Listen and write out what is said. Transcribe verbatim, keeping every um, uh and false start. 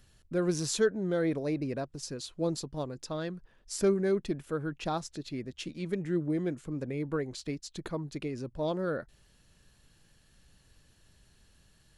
There was a certain married lady at Ephesus, once upon a time, so noted for her chastity that she even drew women from the neighboring states to come to gaze upon her.